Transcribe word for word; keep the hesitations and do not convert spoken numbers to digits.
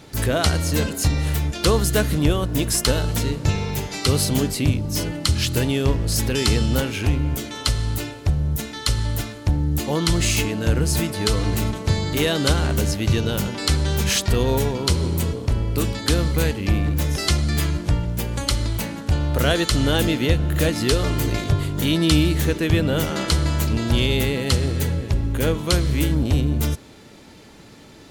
Катерть то вздохнет не кстати, то смутится, что не острые ножи. Он мужчина разведенный, и она разведена. Что тут говорить? Правит нами век казенный, и не их это вина, некого винить.